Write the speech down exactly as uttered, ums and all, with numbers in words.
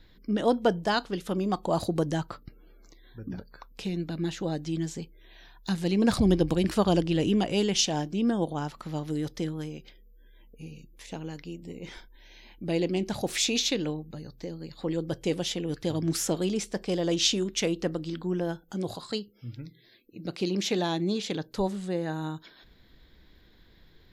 מאוד בדק, ולפעמים הכוח הוא בדק. בדק. כן, במשהו העדין הזה. אבל אם אנחנו מדברים כבר על הגילאים האלה, שהעדין מעורב כבר, ויותר, אפשר להגיד, באלמנט החופשי שלו, ביותר, יכול להיות בטבע שלו, יותר המוסרי להסתכל על האישיות שהיית בגלגול הנוכחי. Mm-hmm. בכלים של העני, של הטוב וה...